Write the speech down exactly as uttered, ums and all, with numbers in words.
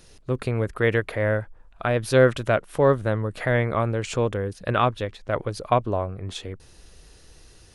Looking with greater care, I observed that four of them were carrying on their shoulders an object that was oblong in shape.